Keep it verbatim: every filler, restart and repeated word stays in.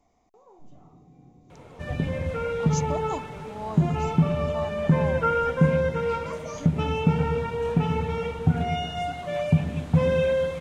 А что такое?